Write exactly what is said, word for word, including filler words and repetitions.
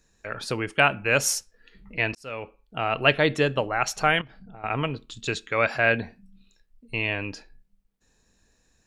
there. So we've got this. And so uh, like I did the last time, uh, I'm going to just go ahead and